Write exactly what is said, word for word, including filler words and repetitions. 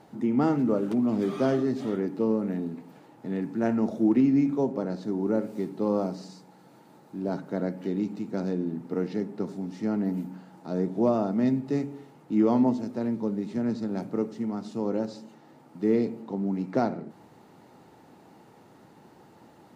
Timando algunos detalles, sobre todo en el, en el plano jurídico, para asegurar que todas las características del proyecto funcionen adecuadamente, y vamos a estar en condiciones en las próximas horas de comunicar